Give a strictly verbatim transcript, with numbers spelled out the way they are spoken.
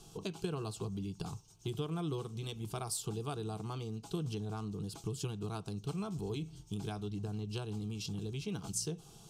è però la sua abilità. Ritorno all'ordine vi farà sollevare l'armamento generando un'esplosione dorata intorno a voi in grado di danneggiare i nemici nelle vicinanze